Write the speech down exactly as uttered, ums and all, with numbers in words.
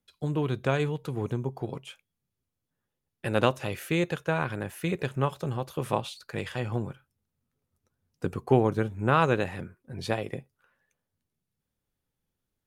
om door de duivel te worden bekoord. En nadat hij veertig dagen en veertig nachten had gevast, kreeg hij honger. De bekoorder naderde hem en zeide: